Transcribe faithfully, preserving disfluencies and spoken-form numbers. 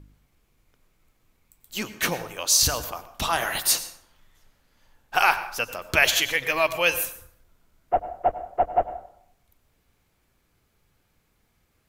You call yourself a pirate? Ha! Is that the best you can come up with?